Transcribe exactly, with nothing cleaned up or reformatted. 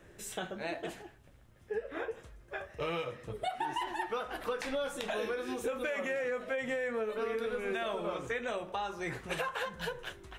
É. Continua assim, pelo menos não sei. Eu peguei, eu peguei, mano. Pelo menos não, você não, passa aí.